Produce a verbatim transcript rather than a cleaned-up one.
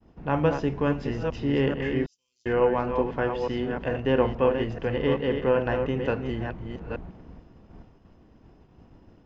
Number sequence is T eight three zero one two five C and date of birth is twenty-eighth April nineteen thirty.